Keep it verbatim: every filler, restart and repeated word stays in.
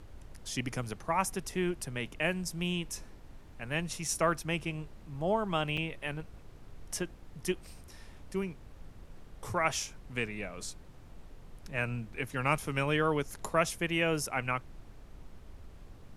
she becomes a prostitute to make ends meet, and then she starts making more money and to do doing crush videos. And if you're not familiar with crush videos, I'm not